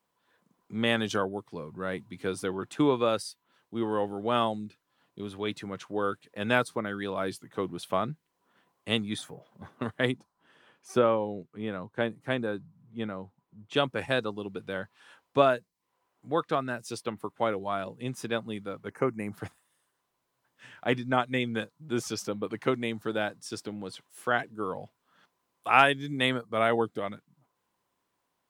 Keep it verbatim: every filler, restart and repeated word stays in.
manage our workload, right? Because there were two of us, we were overwhelmed. It was way too much work. And that's when I realized the code was fun and useful, right? So, you know, kind, kind of, you know, jump ahead a little bit there, but worked on that system for quite a while. Incidentally, the, the code name for, I did not name the, the system, but the code name for that system was Frat Girl. I didn't name it, but I worked on it.